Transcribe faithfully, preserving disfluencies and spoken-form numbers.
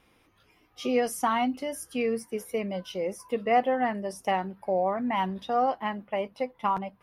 Geoscientists use these images to better understand core, mantle, and plate tectonic